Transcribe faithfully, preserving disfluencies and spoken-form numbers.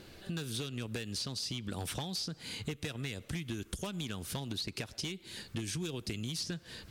neuf zones urbaines sensibles en France et permet à plus de trois mille enfants de ces quartiers de jouer au tennis